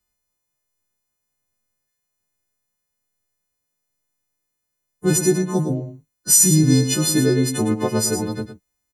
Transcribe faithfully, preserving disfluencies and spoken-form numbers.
Pues tiene como, si de hecho se le ha visto muy por la segunda.